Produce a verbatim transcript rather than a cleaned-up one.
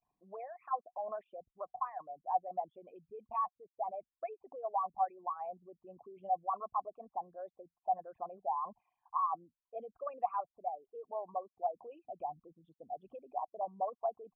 warehouse ownership requirements, as I mentioned, it did pass the Senate basically along party lines with the inclusion of one Republican senator, State Senator Tony Hwang, um, and it's going to the House today. It will most likely, again, this is just an educated guess, it'll most likely